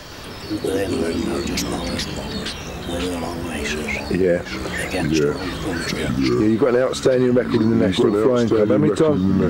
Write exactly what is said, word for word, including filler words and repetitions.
Them are just bombers. We're long races. Yeah. Against yeah. all country. Yeah, you've got an outstanding record in the National Flying Club. How many times?